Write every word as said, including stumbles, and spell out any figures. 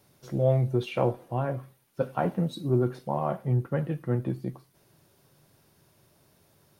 As long as the shelf life, the items will expire in twenty twenty-six.